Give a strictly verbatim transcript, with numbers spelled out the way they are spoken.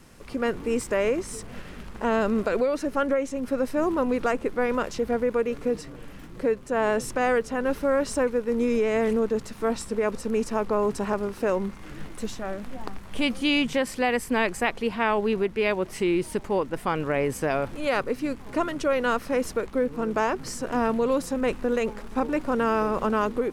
Document these days, um, but we're also fundraising for the film, and we'd like it very much if everybody could could uh, spare a tenner for us over the new year in order to, for us to be able to meet our goal to have a film to show. Yeah. Could you just let us know exactly how we would be able to support the fundraiser? Yeah, if you come and join our Facebook group on Babs, um, we'll also make the link public on our on our group